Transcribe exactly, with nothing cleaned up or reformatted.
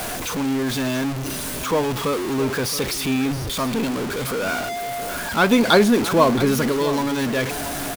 twenty years in. twelve will put Luka sixteen, so I'm taking Luka for that. I think I just think twelve because it's like a little longer than a decade.